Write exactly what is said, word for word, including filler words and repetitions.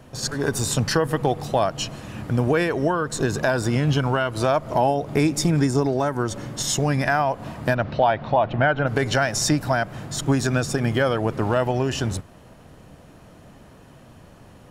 It's a centrifugal clutch. And the way it works is as the engine revs up, all eighteen of these little levers swing out and apply clutch. Imagine a big giant C-clamp squeezing this thing together with the revolutions.